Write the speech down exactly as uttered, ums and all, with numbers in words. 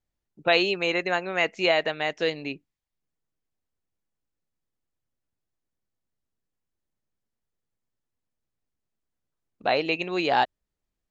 भाई मेरे दिमाग में मैथ्स ही आया था, मैथ्स और हिंदी। भाई लेकिन वो याद